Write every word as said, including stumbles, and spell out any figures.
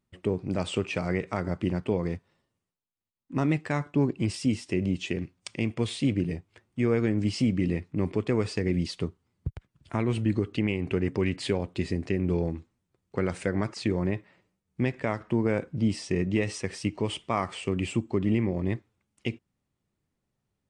da associare al rapinatore. Ma MacArthur insiste e dice: «È impossibile, io ero invisibile, non potevo essere visto». Allo sbigottimento dei poliziotti, sentendo quell'affermazione, MacArthur disse di essersi cosparso di succo di limone